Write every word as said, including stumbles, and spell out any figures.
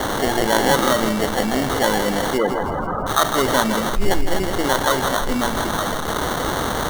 desde la guerra de independencia de Venezuela, apoyando fielmente la causa emancipadora.